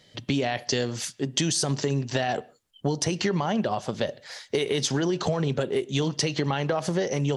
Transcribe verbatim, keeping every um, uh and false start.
be active, do something that will take your mind off of it. it it's really corny, but it, you'll take your mind off of it and you'll